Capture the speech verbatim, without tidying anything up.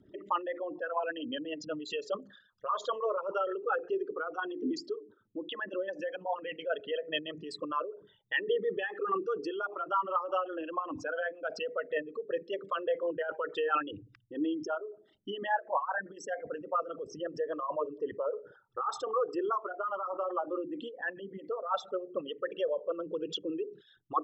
Fund account తెరవాలని నిర్ణయించడం విశేషం. రాష్ట్రంలో రహదారులకు అత్యధిక ప్రాధాన్యత ఇస్తూ ముఖ్యమంత్రి వైఎస్ జగన్మోహన్ రెడ్డి గారు కీలక నిర్ణయం తీసుకున్నారు. ఎన్డీబీ బ్యాంక్ రుణంతో జిల్లా ప్రధాన రహదారుల నిర్మాణం శరవేగంగా చేపట్టేందుకు ప్రత్యేక ఫండ్ అకౌంట్ ఏర్పాటు చేయాలని నిర్ణయించారు. ఈ మేరకు ఆర్ అండ్ బి శాఖ ప్రతిపాదనకు సీఎం జగన్ ఆమోదం తెలిపారు. రాష్ట్రంలో జిల్లా ప్రధాన రహదారుల అభివృద్ధికి ఎన్డీబీతో రాష్ట్ర ప్రభుత్వం ఇప్పటికే ఒప్పందం కుదుర్చుకుంది.